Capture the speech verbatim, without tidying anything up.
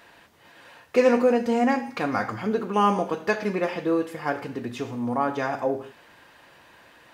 كذا نكون انتهينا. كان معكم حمد قبلان، موقع التقني بلا حدود. في حال كنت بتشوف المراجعة أو